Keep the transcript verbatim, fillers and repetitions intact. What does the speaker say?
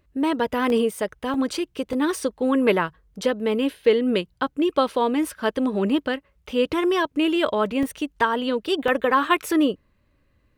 मैं बता नहीं सकता मुझे कितना सुकून मिला जब मैंने फिल्म में अपनी परफॉर्मेंस खत्म होने पर थिएटर में अपने लिए ऑडियंस की तालियों की गड़गड़ाहट सुनी।